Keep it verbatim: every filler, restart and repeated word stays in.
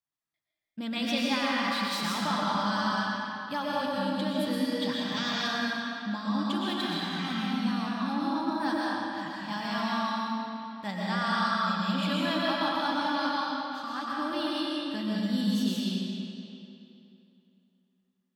妹妹现在是小宝宝啊，要过一阵子长大了，毛就会长得和你一样蓬蓬的，很漂亮哦。等到妹妹学会跑跑跳跳，还可以跟你一起